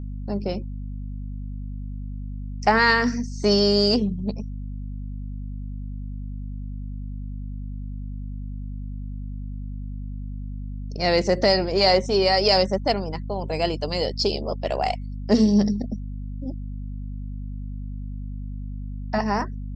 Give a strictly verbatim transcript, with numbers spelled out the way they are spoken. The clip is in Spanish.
Ok. Ah, sí. Y a veces ter- y a veces, y a y a veces terminas con un regalito medio chimbo, pero bueno. Ajá.